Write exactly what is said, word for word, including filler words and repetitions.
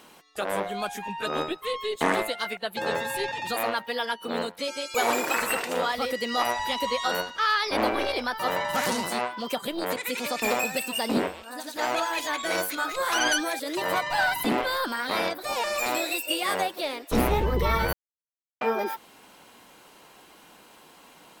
quatre heures du match, je suis complètement pété. Je suis avec David et Lucie. J'en s'en appelle à la communauté. Ouais, on est parti, c'est pour aller. Pas que des morts, rien que des offs. Ah, les envoyer les matrophes. Pas que midi, mon cœur frémit, c'est concentré, donc on baisse toute la nuit. J'abaisse ma voix, mais moi je n'y crois pas. C'est pas ma rêve, je veux rester avec elle. Tu sais, mon gars.